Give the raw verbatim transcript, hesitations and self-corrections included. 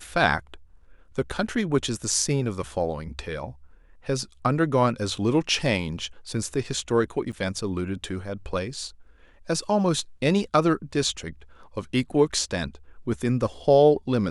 Fact: the country which is the scene of the following tale has undergone as little change since the historical events alluded to had place, as almost any other district of equal extent within the whole limits